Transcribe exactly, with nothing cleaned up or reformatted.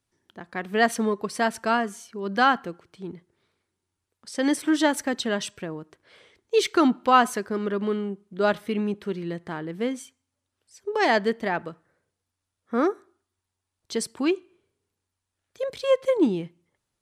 Dacă ar vrea să mă cosească azi, odată cu tine, o să ne slujească același preot. Nici că-mi pasă că îmi rămân doar firmiturile tale, vezi? Sunt băiat de treabă. Hă? Ce spui? Din prietenie.